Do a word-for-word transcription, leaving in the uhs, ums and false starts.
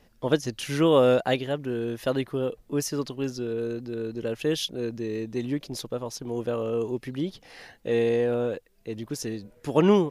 En fait, c'est toujours euh, agréable de faire découvrir aux ces entreprises de, de, de la Flèche euh, des, des lieux qui ne sont pas forcément ouverts euh, au public. Et, euh, et du coup, c'est pour nous